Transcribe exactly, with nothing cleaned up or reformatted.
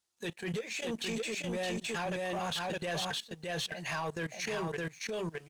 The tradition, the tradition teaches men how to cross how the, to desert, cross the desert and how their and children, how their children